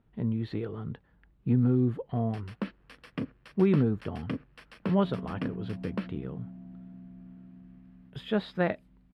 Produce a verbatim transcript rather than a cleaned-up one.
in New Zealand, you move on. We moved on. It wasn't like it was a big deal. It's just that